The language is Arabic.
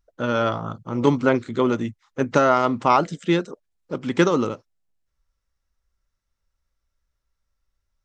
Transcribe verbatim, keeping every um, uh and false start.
آه عندهم بلانك الجولة دي. انت فعلت الفري هيت قبل كده ولا لا؟